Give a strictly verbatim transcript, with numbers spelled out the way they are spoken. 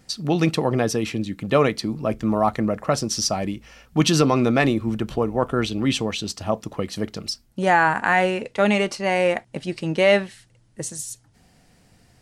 we'll link to organizations you can donate to, like the Moroccan Red Crescent Society, which is among the many who've deployed workers and resources to help the quake's victims. Yeah, I donated today. If you can give, this is